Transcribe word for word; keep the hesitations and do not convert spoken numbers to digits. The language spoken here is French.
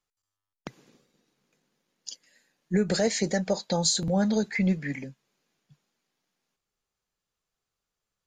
Le bref est d'importance moindre qu'une bulle.